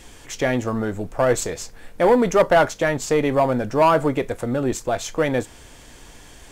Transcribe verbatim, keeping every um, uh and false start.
exchange removal process. Now when we drop our Exchange C D ROM in the drive, we get the familiar splash screen as